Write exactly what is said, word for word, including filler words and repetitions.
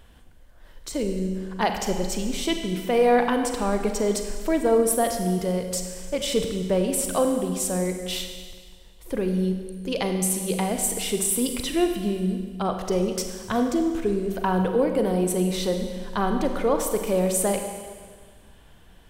two. Activity should be fair and targeted for those that need it. It should be based on research. three. The N C S should seek to review, update and improve an organisation and across the care sector